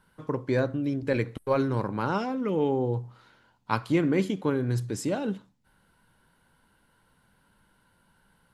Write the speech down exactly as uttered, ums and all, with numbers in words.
propiedad intelectual normal o aquí en México en especial?